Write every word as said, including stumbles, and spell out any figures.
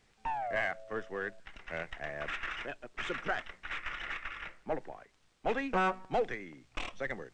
Yeah, first word. Uh, add. Uh, uh, subtract. Multiply. Multi. Multi. Second word.